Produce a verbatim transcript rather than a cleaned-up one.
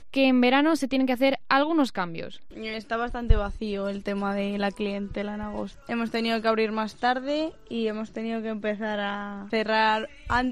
que en verano se tienen que hacer algunos cambios. Está bastante vacío el tema de la clientela en agosto. Hemos tenido que abrir más tarde y hemos tenido que empezar a cerrar antes